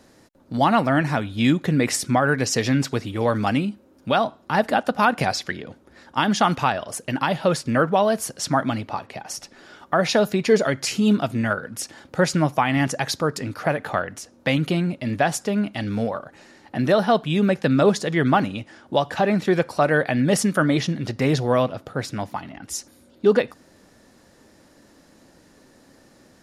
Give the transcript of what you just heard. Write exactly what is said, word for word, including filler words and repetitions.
Want to learn how you can make smarter decisions with your money? Well, I've got the podcast for you. I'm Sean Pyles, and I host NerdWallet's Smart Money Podcast. Our show features our team of nerds, personal finance experts in credit cards, banking, investing, and more. And they'll help you make the most of your money while cutting through the clutter and misinformation in today's world of personal finance. You'll get